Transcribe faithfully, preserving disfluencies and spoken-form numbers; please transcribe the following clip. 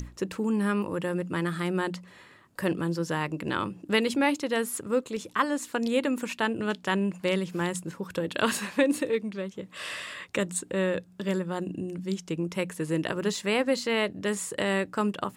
zu tun haben oder mit meiner Heimat, könnte man so sagen, genau. Wenn ich möchte, dass wirklich alles von jedem verstanden wird, dann wähle ich meistens Hochdeutsch aus, wenn es irgendwelche ganz äh, relevanten, wichtigen Texte sind. Aber das Schwäbische, das äh, kommt oft